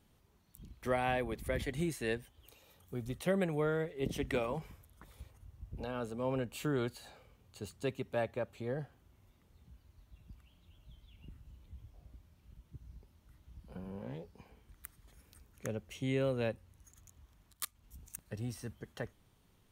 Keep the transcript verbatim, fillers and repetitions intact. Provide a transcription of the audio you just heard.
dry with fresh adhesive. We've determined where it should go. Now is the moment of truth to stick it back up here. All right. Got to peel that adhesive protect